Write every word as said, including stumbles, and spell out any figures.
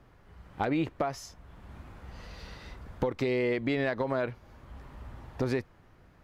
avispas, porque vienen a comer. Entonces